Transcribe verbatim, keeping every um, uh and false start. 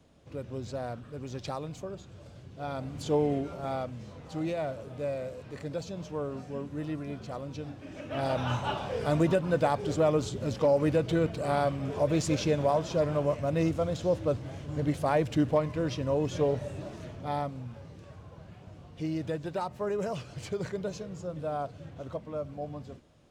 It was um, it was a challenge for us. Um, so um, so yeah, the the conditions were, were really really challenging, um, and we didn't adapt as well as, as Galway did to it. Um, obviously Shane Walsh, I don't know what many he finished with, but maybe five two pointers, you know. So um, he did adapt very well to the conditions, and uh, had a couple of moments of